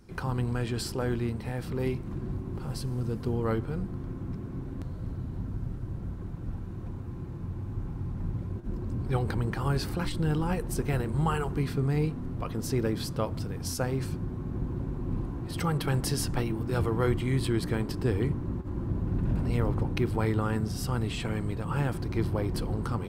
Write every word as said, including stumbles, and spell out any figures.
Calming measure slowly and carefully. Person with the door open. The oncoming car is flashing their lights. Again, it might not be for me, but I can see they've stopped and it's safe. It's trying to anticipate what the other road user is going to do. And here I've got give way lines. The sign is showing me that I have to give way to oncoming.